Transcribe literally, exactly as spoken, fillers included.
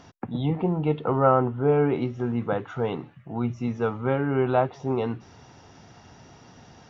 You can get around very easily by train, which is a very relaxing and